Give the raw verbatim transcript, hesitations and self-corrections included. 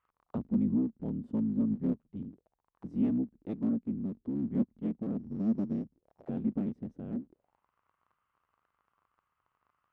আপুনি হ'ল পঞ্চমজন ব্যক্তি যিয়ে মোক এগৰাকী নতুন ব্যক্তিয়ে কৰা ভুলৰ বাবে গালি পাৰিছে ছাৰ।